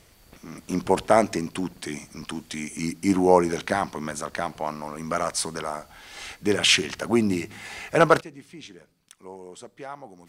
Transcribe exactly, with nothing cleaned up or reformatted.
importante in tutti, in tutti i, i ruoli del campo, in mezzo al campo hanno l'imbarazzo della, della scelta, quindi è una partita difficile, lo sappiamo. Come